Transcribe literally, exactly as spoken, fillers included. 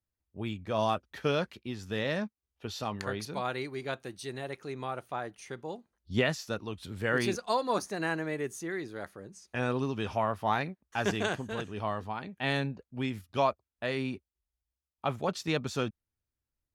We got Kirk is there for some Kirk's reason. Body. We got the genetically modified Tribble. Yes, that looks very... Which is almost an animated series reference. And a little bit horrifying, as in completely horrifying. And we've got a... I've watched the episode